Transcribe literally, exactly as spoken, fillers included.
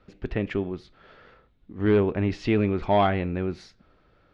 His potential was real and his ceiling was high, and there was